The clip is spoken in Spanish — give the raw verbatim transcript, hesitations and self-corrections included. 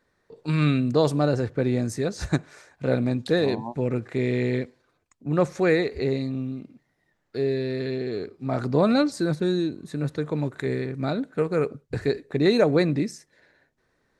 Mm, dos malas experiencias, realmente, No. porque uno fue en eh, McDonald's, si no estoy, si no estoy como que mal, creo que, es que quería ir a Wendy's